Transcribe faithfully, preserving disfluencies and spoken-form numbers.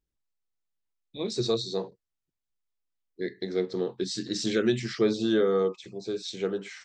Oui, c'est ça, c'est ça. E- Exactement. Et si, et si jamais tu choisis, euh, petit conseil, si jamais tu